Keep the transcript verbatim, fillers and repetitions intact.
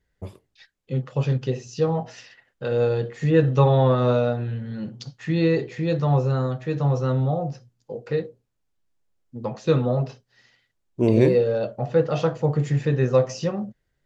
Une prochaine question. Euh, tu es dans, euh, tu es, tu es dans un, tu es dans un monde, ok? Donc ce monde, et Mhm. euh, en fait, à chaque fois que tu fais des actions,